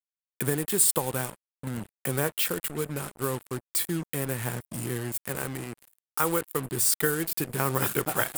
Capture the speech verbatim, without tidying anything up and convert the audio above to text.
And then it just stalled out. Mm. And that church would not grow for two and a half years. And I mean, I went from discouraged to downright depressed.